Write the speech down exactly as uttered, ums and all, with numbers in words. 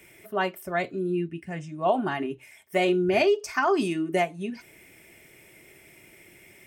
like threaten you because you owe money. They may tell you that you